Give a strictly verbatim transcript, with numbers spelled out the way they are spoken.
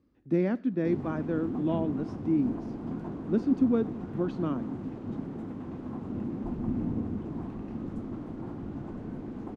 day after day by their lawless deeds. Listen to what verse nine.